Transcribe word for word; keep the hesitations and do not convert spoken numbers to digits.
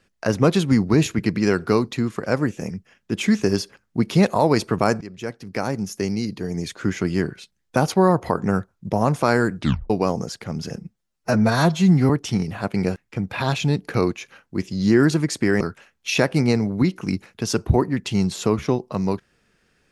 As much as we wish we could be their go-to for everything, the truth is we can't always provide the objective guidance they need during these crucial years. That's where our partner, Bonfire Digital Wellness, comes in. Imagine your teen having a compassionate coach with years of experience checking in weekly to support your teen's social, emotional,